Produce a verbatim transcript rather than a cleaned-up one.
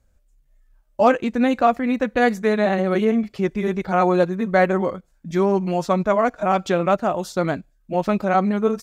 और इतना ही काफ़ी नहीं था, टैक्स दे रहे हैं भैया, इनकी खेती वेती खराब हो जाती थी। बैटर जो मौसम था बड़ा ख़राब चल रहा था उस समय, मौसम ख़राब नहीं होता